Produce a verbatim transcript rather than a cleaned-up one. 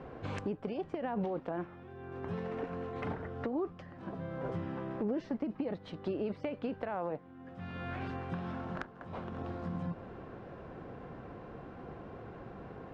И третья работа. Тут вышиты перчики и всякие травы.